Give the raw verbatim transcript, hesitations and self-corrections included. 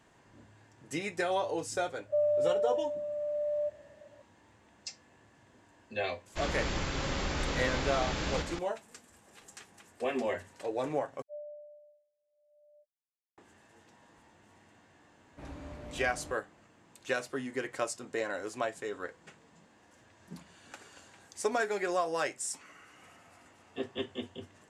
D Della oh seven. Is that a double? No. Okay. And, uh, what, two more? One more. Oh, one more. Okay. Jasper. Jasper, you get a custom banner. This is my favorite. Somebody's going to get a lot of lights.